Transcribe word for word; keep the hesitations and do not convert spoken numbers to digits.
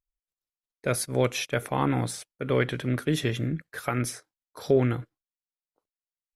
Das Wort Stephanos bedeutet im Griechischen Kranz, Krone.